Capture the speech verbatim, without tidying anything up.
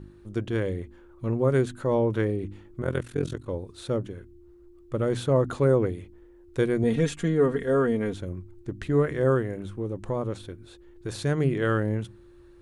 of the day on what is called a metaphysical subject. But I saw clearly that in the history of Arianism, the pure Arians were the Protestants. The semi-Arians